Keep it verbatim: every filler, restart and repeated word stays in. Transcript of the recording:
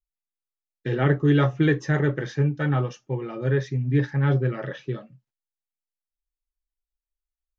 El arco y la flecha representan a los pobladores indígenas de la región.